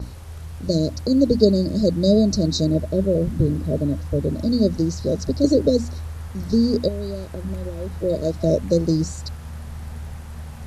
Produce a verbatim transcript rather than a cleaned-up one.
that in the beginning I had no intention of ever being called an expert in any of these fields, because it was the area of my life where I felt the least